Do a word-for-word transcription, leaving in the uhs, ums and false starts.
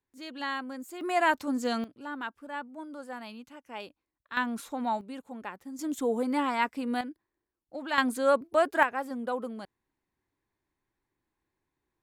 जेब्ला मोनसे मेराथनजों लामाफोरा बन्द जानायनि थाखाय आं समाव बिरखं गाथोनसिम सौहैनो हायाखैमोन, अब्ला आं जोबोद रागा जोंदावदोंमोन।